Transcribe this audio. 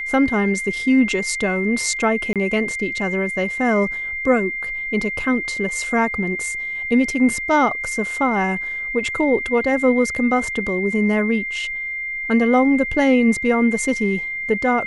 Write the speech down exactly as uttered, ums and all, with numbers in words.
Sometimes the huger stones, striking against each other as they fell, broke into countless fragments, emitting sparks of fire which caught whatever was combustible within their reach, and along the plains beyond the city the dark